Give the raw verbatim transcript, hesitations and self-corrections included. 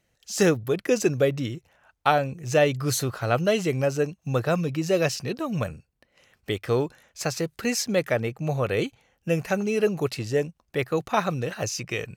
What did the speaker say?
जोबोद गोजोनबाय दि आं जाय गुसु खालामनाय जेंनाजों मोगा-मोगि जागासिनो दंमोन, बेखौ सासे फ्रिज मेकानिक महरै नोंथांनि रोंग'थिजों बेखौ फाहामनो हासिगोन।